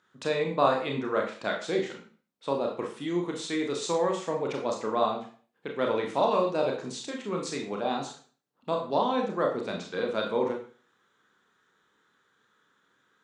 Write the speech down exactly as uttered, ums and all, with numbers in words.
obtained by indirect taxation, so that but few could see the source from which it was derived, it readily followed that a constituency would ask, not why the representative had voted,